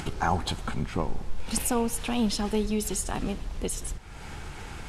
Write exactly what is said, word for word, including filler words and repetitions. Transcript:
out of control. It's so strange how they use this. I mean, this